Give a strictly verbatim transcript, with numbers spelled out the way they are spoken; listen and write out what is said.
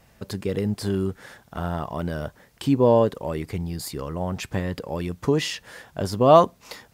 to get into uh, on a keyboard, or you can use your launchpad or your push as well.